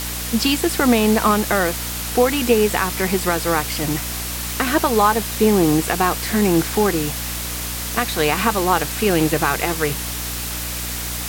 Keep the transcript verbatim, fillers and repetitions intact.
Jesus remained on earth forty days after his resurrection. I have a lot of feelings about turning forty. Actually, I have a lot of feelings about everything.